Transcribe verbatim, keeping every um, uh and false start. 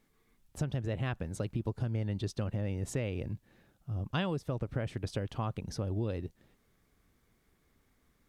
sometimes that happens. Like people come in and just don't have anything to say. And um, I always felt the pressure to start talking, so I would.